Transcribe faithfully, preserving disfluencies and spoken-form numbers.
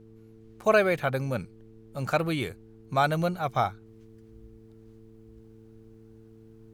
फरायबाय थादोंमोन, ओंखारबोयो, मानोमोन आफा?